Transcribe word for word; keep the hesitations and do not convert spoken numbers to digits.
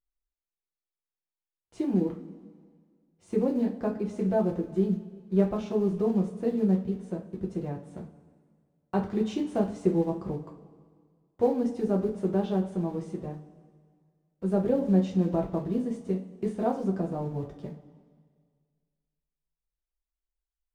Тимур. Сегодня, как и всегда в этот день, я пошел из дома с целью напиться и потеряться. Отключиться от всего вокруг. Полностью забыться даже от самого себя. Забрел в ночной бар поблизости и сразу заказал водки.